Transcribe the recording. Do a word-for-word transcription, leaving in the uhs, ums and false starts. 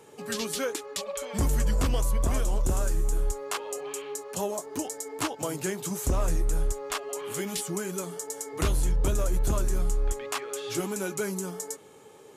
on pilosé, nous fait du woman with me. I don't lie, power, put, put my game to fly. Venezuela, Brazil, Bella Italia, German Albania.